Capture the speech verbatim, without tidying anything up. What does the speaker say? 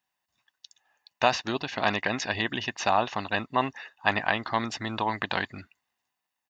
Das würde für eine ganz erhebliche Zahl von Rentnern eine Einkommensminderung bedeuten.